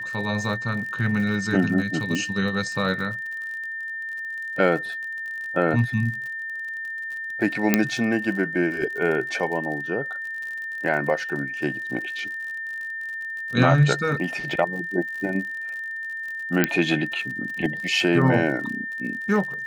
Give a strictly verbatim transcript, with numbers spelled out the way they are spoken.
falan zaten kriminalize Hı hı, edilmeye hı hı. çalışılıyor vesaire. Evet, Hı evet. hı. Peki bunun için ne gibi bir e, çaban olacak? Yani başka bir ülkeye gitmek için. Ne Yani işte yapacaksın? İltica mı edeceksin? Mültecilik gibi bir şey yok, mi? yok.